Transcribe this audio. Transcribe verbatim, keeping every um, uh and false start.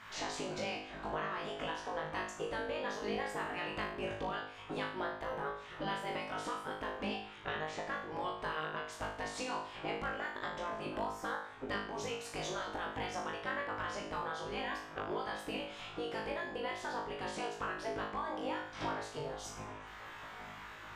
se cinquè com ara vehicles connectats i també les ulleres de realitat virtual i augmentada. Les de Microsoft també han aixecat molta expectació. Hem parlat amb Jordi Poza de Vuzix, que és una altra empresa americana que presenta unes ulleres amb molt d'estil i que tenen diverses aplicacions. Per exemple, poden guiar quan esquies.